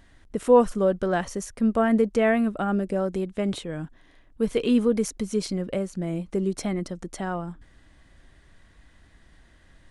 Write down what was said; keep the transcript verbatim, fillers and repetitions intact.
The fourth Lord Bellasis combined the daring of Armigell the adventurer with the evil disposition of Esme, the lieutenant of the Tower.